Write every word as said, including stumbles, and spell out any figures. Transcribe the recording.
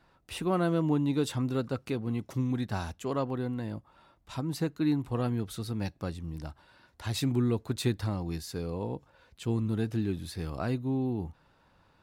피곤하면 못 이겨 잠들었다 깨보니 국물이 다 쫄아버렸네요. 밤새 끓인 보람이 없어서 맥 빠집니다. 다시 물 넣고 재탕하고 있어요. 좋은 노래 들려주세요. 아이고,